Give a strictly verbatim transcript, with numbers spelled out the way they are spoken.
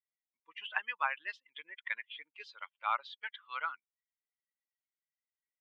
بہٕ چھُس امہِ وایرلیس انٹرنیٹ کنیکشن کِس رفتارس پٮ۪ٹھ حٲران۔